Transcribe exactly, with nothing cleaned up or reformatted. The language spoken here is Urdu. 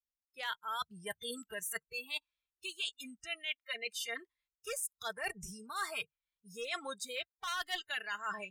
کیا آپ یقین کر سکتے ہیں کہ یہ انٹرنیٹ کنیکشن کس قدر دھیما ہے؟ یہ مجھے پاگل کر رہا ہے۔